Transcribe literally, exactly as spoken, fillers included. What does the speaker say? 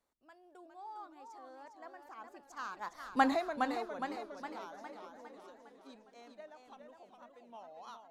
มันดูโง่ไงเชิดแล้วมันสามสิบฉากอ่ะมันให้มันมันให้มันมันมันอิ่มเอมได้รับความรู้ของความเป็นหมออ่ะ